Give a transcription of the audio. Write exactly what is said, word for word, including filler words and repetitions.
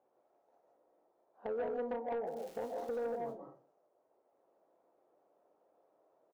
А я не могу, он сломан.